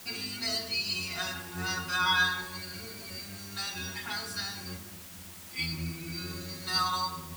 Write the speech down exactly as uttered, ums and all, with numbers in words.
الذي أذهب عنا الحزن إن ربنا